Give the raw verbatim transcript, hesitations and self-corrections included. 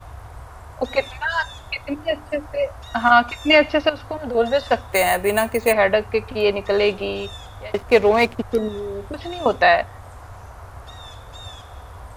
वो कितना कितने अच्छे से, हाँ कितने अच्छे से उसको हम धुल भी सकते हैं बिना किसी हेडक के कि ये निकलेगी या इसके रोए खींचेंगे, कुछ नहीं होता है।